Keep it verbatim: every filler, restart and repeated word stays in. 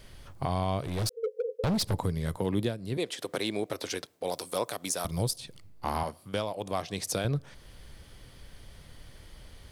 A ja som veľmi spokojný, ako ľudia, neviem, či to príjmú, pretože bola to veľká bizárnosť a veľa odvážnych scén.